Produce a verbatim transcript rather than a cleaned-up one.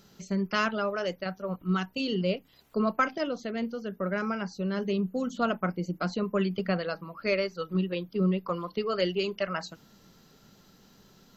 presentar la obra de teatro Matilde como parte de los eventos del Programa Nacional de Impulso a la Participación Política de las Mujeres dos mil veintiuno y con motivo del Día Internacional